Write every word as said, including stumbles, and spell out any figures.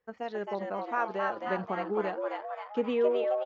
Buonasera, Pompeo. Fabio, ben coneguda. Che diu